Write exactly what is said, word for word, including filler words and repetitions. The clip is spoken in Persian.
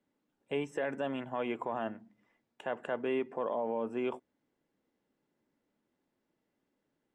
ای سرزمین‌های کهن، کبکبه پرآوازهی